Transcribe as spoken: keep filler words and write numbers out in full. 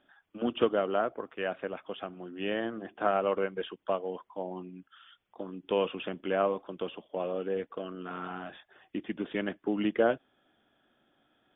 mucho que hablar porque hace las cosas muy bien, está al orden de sus pagos con, con todos sus empleados, con todos sus jugadores, con las instituciones públicas.